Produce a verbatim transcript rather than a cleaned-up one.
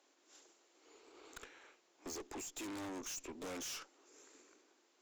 запусти навык что дальше